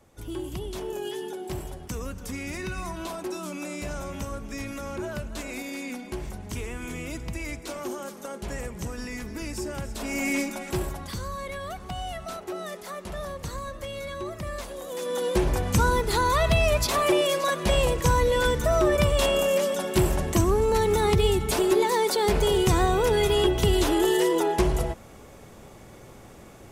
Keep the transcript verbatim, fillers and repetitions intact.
तू थिलु मो दुनिया मो दिन राती केमिति कह तते भूली बिसाकी